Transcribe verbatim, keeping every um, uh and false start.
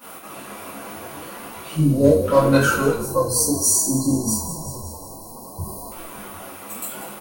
He worked on the shores of six cities.